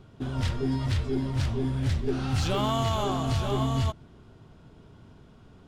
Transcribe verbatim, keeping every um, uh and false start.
Can, can.